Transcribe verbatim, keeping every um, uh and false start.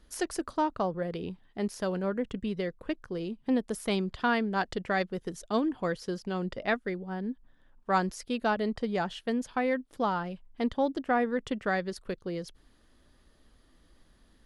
Six o'clock already, and so in order to be there quickly, and at the same time not to drive with his own horses known to everyone, Vronsky got into Yashvin's hired fly and told the driver to drive as quickly as